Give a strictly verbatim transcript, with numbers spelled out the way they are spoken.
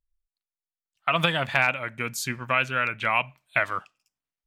I don't think I've had a good supervisor at a job ever.